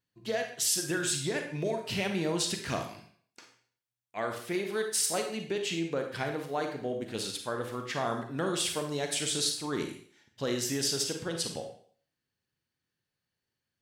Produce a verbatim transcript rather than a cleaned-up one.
Get so there's yet more cameos to come. Our favorite, slightly bitchy but kind of likable because it's part of her charm, nurse from The Exorcist three plays the assistant principal.